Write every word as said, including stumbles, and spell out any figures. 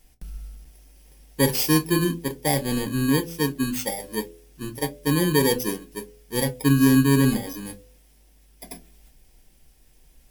Per secoli portavano in esse il pensiero, intrattenendo la gente e raccogliendo le elemosine.